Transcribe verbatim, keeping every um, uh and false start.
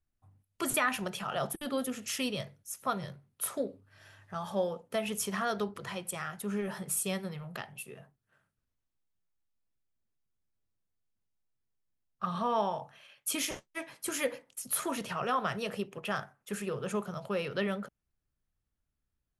不加什么调料，最多就是吃一点，放点醋，然后但是其他的都不太加，就是很鲜的那种感觉。然后其实就是醋是调料嘛，你也可以不蘸，就是有的时候可能会有的人可